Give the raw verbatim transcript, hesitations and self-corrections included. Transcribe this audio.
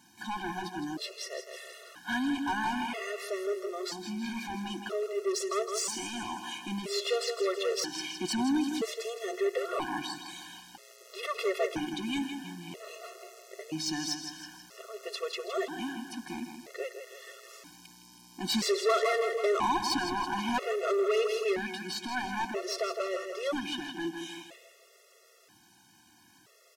called her husband and she said, honey, I have found the most beautiful mink coat. It is on sale and it's just gorgeous. It's only fifteen hundred dollars. You don't care if I get it, do you? He says, oh, if it's what you want. Yeah, it's okay. Good. And she says, well, and, and also, I happened on the way here to the store, I happened to stop by at the dealership, and